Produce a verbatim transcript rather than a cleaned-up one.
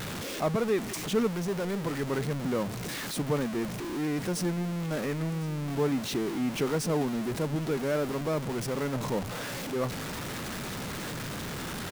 Aparte, yo lo pensé también porque, por ejemplo, suponete, eh, estás en un, en un boliche y chocas a uno y te está a punto de cagar a trompada porque se reenojó. Te vas